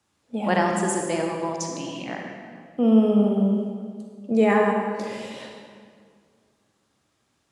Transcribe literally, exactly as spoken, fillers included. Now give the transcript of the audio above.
Yeah. What else is available to me here? Mm. Yeah.